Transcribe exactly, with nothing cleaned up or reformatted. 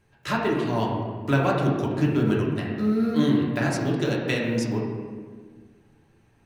ถ้าเป็นคลองแปลว่าถูกขุดขึ้นโดยมนุษย์เนี่ยอือืมมแต่ถ้าสมมุติเกิดเป็นสมมุติ